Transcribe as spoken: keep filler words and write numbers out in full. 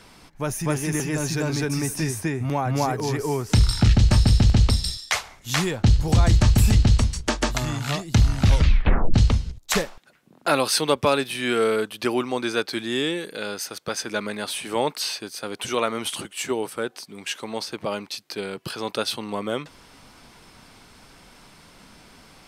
Voici, Voici les récits d'un jeune métissé, moi, moi J-Os. Yeah, pour Haïti. Check. Alors si on doit parler du, euh, du déroulement des ateliers, euh, ça se passait de la manière suivante. Ça avait toujours la même structure au fait. Donc je commençais par une petite euh, présentation de moi-même.